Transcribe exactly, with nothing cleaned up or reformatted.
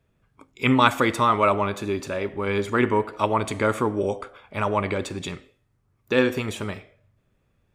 In my free time, what I wanted to do today was read a book, I wanted to go for a walk, and I want to go to the gym. They're the things for me.